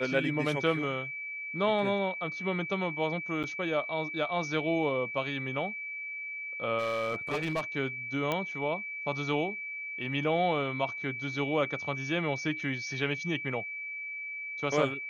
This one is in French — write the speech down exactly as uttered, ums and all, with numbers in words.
La Ligue momentum, des euh... non, okay. non, non, un petit momentum, par exemple, je sais pas, il y a un zéro euh, Paris-Milan. Euh, okay. Paris marque deux un, tu vois, enfin deux zéro. Et Milan euh, marque deux zéro à la quatre-vingt-dixième et on sait que c'est jamais fini avec Milan. Tu vois, ouais. ça,